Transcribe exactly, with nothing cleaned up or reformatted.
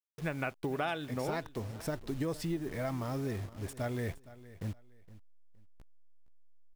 natural, ¿no? Exacto, exacto. Yo sí era más de, de estarle... En,